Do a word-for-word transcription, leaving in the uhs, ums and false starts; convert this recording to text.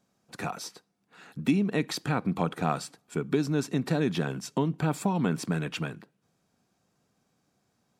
Podcast, dem Expertenpodcast für Business Intelligence und Performance Management.